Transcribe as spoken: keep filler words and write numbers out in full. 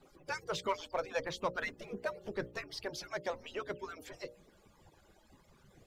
Tantes coses per dir d'aquesta òpera i tinc tan poquet temps que em sembla que el millor que podem fer